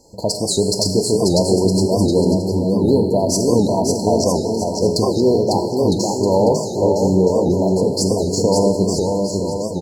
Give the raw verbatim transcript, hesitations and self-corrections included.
customer service to get to the level where you can reinvest in that level, and to feel that control over your metrics, control over